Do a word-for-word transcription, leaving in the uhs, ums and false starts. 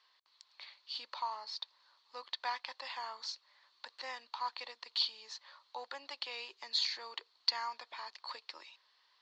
He paused, looked back at the house, but then pocketed the keys, opened the gate, and strode down the path quickly.